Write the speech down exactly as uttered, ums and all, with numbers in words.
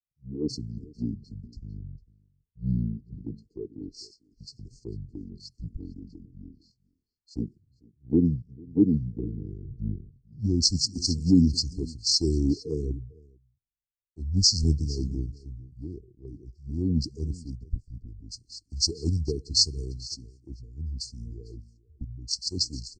You also need a bridge in between you and the venture capitalists who's going to fund those people, those ideas. So, what are, what are you going around doing? Yes, it's, it's a really interesting question. So, um, and this is one thing I learned from Yale, right? Like, Yale was unafraid to put people in business. And so I think that's just some elements of, of one history where I've been most successful is